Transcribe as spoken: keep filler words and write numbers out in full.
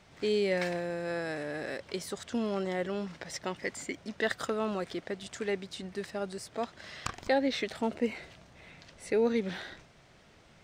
Et, euh, et surtout on est à l'ombre parce qu'en fait c'est hyper crevant, moi qui n'ai pas du tout l'habitude de faire de sport. Regardez, je suis trempée, c'est horrible.